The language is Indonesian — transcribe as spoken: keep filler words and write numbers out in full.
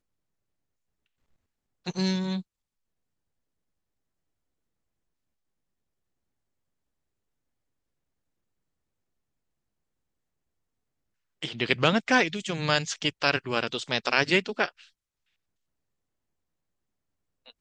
Mm-mm. Ih, deket banget Kak. Itu cuman sekitar dua ratus meter aja itu Kak.